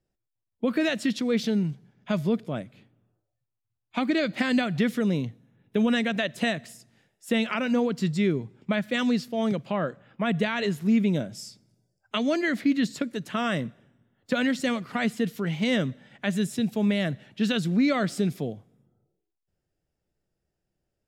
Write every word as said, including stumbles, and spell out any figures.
What could that situation have looked like? How could it have panned out differently than when I got that text saying, I don't know what to do. My family's falling apart. My dad is leaving us. I wonder if he just took the time to understand what Christ did for him as a sinful man, just as we are sinful.